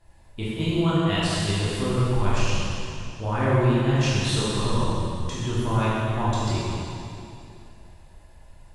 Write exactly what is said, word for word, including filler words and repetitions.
If anyone asks me the further question, why are we naturally so prone to divide quantity